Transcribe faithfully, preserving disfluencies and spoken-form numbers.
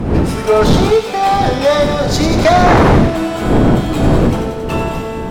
過ごしたあの時間